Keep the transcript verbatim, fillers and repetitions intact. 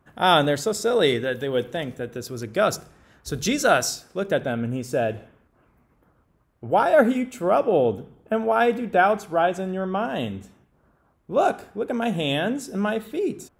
Ah, and they're so silly that they would think that this was a ghost. So Jesus looked at them and he said, "Why are you troubled? And why do doubts rise in your mind? Look, look at my hands and my feet.